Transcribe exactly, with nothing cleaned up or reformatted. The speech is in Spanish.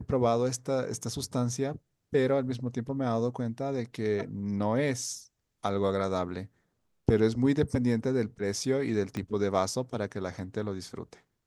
probado esta, esta sustancia, pero al mismo tiempo me he dado cuenta de que no es algo agradable, pero es muy dependiente del precio y del tipo de vaso para que la gente lo disfrute.